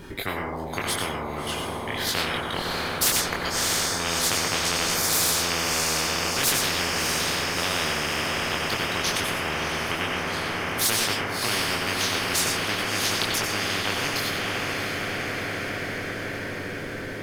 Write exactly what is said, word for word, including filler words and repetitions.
яку використовують і все.